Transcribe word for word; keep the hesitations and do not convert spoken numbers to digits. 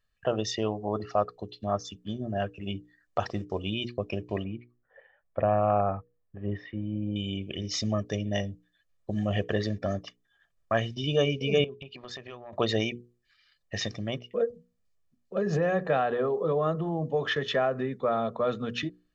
para ver se eu vou de fato continuar seguindo, né, aquele partido político, aquele político, para ver se ele se mantém, né, como meu representante. Mas diga aí, diga aí, o que que você viu alguma coisa aí recentemente? Pois, pois é, cara, eu, eu ando um pouco chateado aí com, a, com as notícias.